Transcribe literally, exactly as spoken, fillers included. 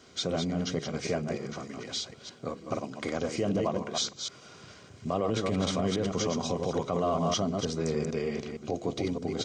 serán niños que carecían de familias, oh, perdón, que carecían de valores. Valores que en las familias, pues a lo mejor por lo que hablábamos antes de, de poco tiempo que